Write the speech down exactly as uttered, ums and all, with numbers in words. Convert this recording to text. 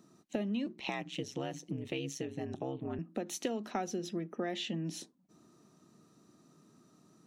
The new patch is less invasive than the old one, but still causes regressions.